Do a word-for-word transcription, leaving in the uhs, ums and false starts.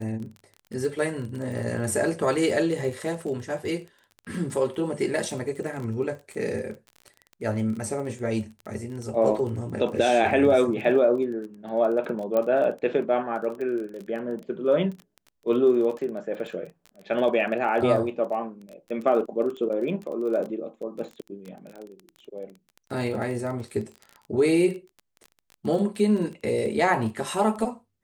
الزيب لاين آه، انا سالته عليه قال لي هيخاف ومش عارف ايه. فقلت له ما تقلقش، انا كده كده هعمله لك، آه، يعني مسافه مش بعيده، عايزين نظبطه اه ان هو ما طب ده يبقاش حلو قوي، مسافه. حلو قوي ان هو قال لك الموضوع ده. اتفق بقى مع الراجل اللي بيعمل الزيب لاين، قول له يوطي المسافة شوية، عشان هو بيعملها عالية قوي اه طبعا، تنفع للكبار والصغيرين، فقول له لا دي الأطفال بس، ويعملها للصغيرين. ايوه عايز اعمل كده. وممكن آه، يعني كحركه